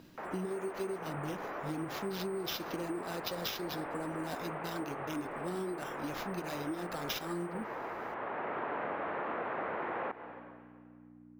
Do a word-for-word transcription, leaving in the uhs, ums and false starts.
N'olugeredde ye mufuzi w'ensikirano akyasinze okulamula ebbanga eddene kubanga yafugira emyaka nsanvu